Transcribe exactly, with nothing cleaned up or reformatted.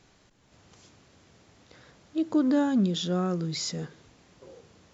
никуда не жалуйся